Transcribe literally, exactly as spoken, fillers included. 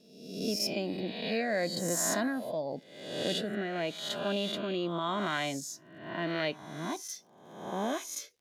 eating here to the centerfold, which with my like twenty twenty mom eyes, I'm like, what? What?